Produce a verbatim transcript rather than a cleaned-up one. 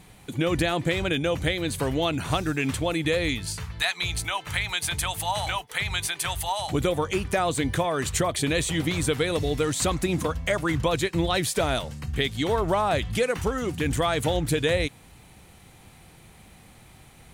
With no down payment and no payments for one hundred twenty days. That means no payments until fall. No payments until fall. With over eight thousand cars, trucks, and S U Vs available, there's something for every budget and lifestyle. Pick your ride, get approved, and drive home today.